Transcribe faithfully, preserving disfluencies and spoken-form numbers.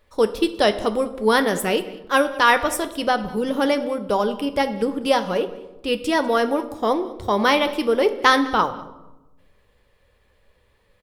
সঠিক তথ্যবোৰ পোৱা নাযায় আৰু তাৰ পাছত কিবা ভুল হ'লে মোৰ দলকেইটাক দোষ দিয়া হয় তেতিয়া মই মোৰ খং থমাই ৰাখিবলৈ টান পাওঁ।